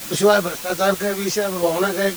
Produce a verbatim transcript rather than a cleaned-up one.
शिवाय भ्रष्टाचार का विषय बढ़ाना का